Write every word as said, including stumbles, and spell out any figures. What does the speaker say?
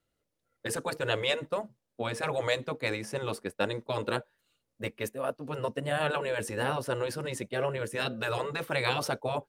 Ese cuestionamiento o ese argumento que dicen los que están en contra de que este vato, pues, no tenía la universidad, o sea, no hizo ni siquiera la universidad, ¿de dónde fregado sacó